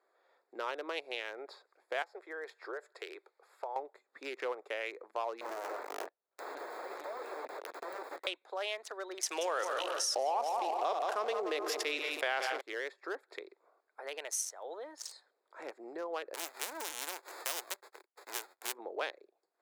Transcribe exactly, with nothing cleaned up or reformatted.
Nine in my hand. Fast and Furious Drift Tape. Funk, P H O N K, Volume one. They plan to release more of these. Off the upcoming mixtape, Fast and Furious Drift Tape. Are they going to sell this? I have no idea. Give them away.